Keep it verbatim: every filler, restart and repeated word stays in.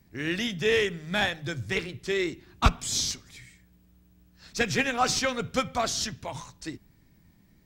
l'idée même de vérité absolue. Cette génération ne peut pas supporter